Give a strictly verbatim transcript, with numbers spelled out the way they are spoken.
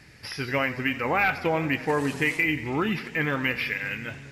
This is going to be the last one before we take a brief intermission.